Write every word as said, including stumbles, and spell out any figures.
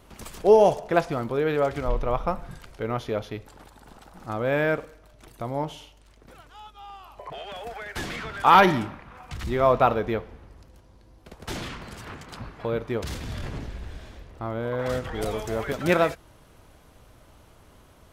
¡Oh! ¡Qué lástima! Me podría llevar aquí una otra baja, pero no ha sido así. A ver... Estamos... ¡Ay! He llegado tarde, tío. Joder, tío. A ver... Cuidado, cuidado, cuidado. ¡Mierda!